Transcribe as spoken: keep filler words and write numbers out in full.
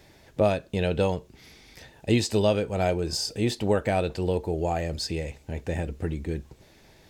But, you know, don't, I used to love it when I was, I used to work out at the local Y M C A. Like, they had a pretty good